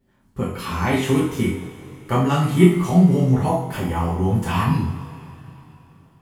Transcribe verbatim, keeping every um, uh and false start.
เพื่อขายชุดที่กำลังฮิตของวงร็อกเขย่าดวงจันทร์